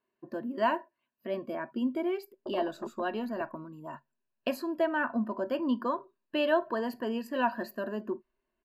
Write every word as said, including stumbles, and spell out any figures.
autoridad frente a Pinterest y a los usuarios de la comunidad. Es un tema un poco técnico, pero puedes pedírselo al gestor de tu